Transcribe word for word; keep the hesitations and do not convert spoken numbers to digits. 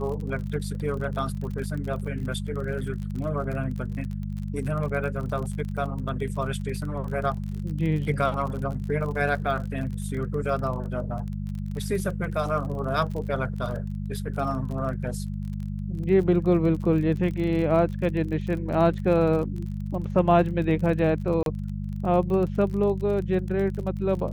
तो इलेक्ट्रिसिटी वगैरह, ट्रांसपोर्टेशन का, फिर इंडस्ट्री वगैरह जो धुआं वगैरह निकलते हैं, ईंधन वगैरह जलता है, उसके कारण डिफॉरेस्टेशन वगैरह जी के जी कारण जब हम पेड़ वगैरह काटते हैं सी ओ टू ज़्यादा हो जाता है। इसी सब के कारण हो रहा है। आपको क्या लगता है इसके कारण हो रहा है कैसे? जी बिल्कुल बिल्कुल, जैसे कि आज का जनरेशन में, आज का हम समाज में देखा जाए तो अब सब लोग जनरेट मतलब